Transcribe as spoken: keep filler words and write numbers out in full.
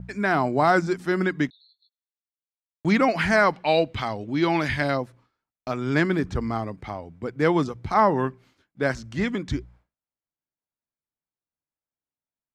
Now, why is it feminine? Because we don't have all power. We only have a limited amount of power. But there was a power that's given to